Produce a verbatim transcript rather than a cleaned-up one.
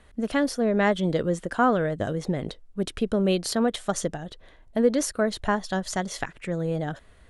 The counselor imagined it was the cholera that was meant, which people made so much fuss about, and the discourse passed off satisfactorily enough.